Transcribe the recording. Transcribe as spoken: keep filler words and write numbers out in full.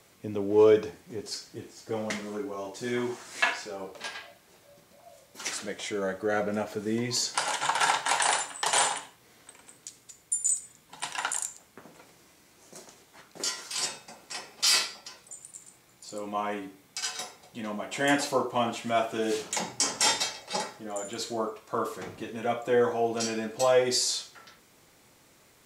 in the wood, it's it's going really well too. So just make sure I grab enough of these. So my, you know, my transfer punch method, you know, it just worked perfect. Getting it up there, holding it in place.